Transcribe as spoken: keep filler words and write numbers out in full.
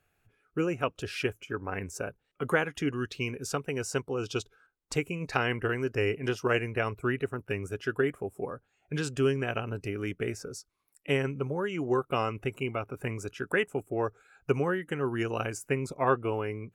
really help to shift your mindset. A gratitude routine is something as simple as just taking time during the day and just writing down three different things that you're grateful for, and just doing that on a daily basis. And the more you work on thinking about the things that you're grateful for, the more you're going to realize things are going